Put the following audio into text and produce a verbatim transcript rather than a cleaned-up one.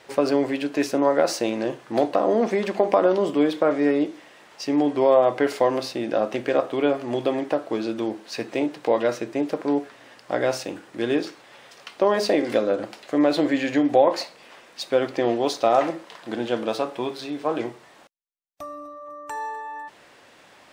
Vou fazer um vídeo testando o H cem, né? Montar um vídeo comparando os dois para ver aí se mudou a performance, a temperatura muda muita coisa do setenta pro H setenta pro H cem, beleza? Então é isso aí, galera. Foi mais um vídeo de unboxing. Espero que tenham gostado. Um grande abraço a todos e valeu!